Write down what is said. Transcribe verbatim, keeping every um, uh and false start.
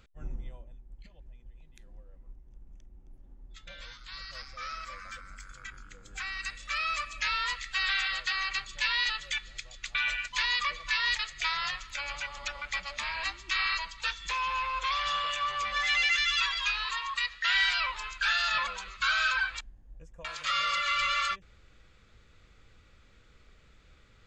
Or, you know, in the Philippines or India or wherever. This car